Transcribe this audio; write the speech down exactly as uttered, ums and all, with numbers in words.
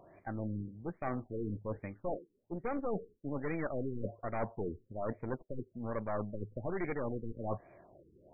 I mean, this sounds very interesting. So, in terms of, you know, getting your early adopters, right? So let's talk more about that. So how did you get your early adopters?